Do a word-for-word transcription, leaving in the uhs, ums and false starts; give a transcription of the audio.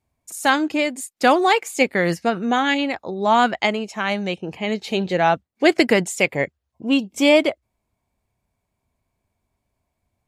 Some kids don't like stickers, but mine love anytime they can kind of change it up with a good sticker. We did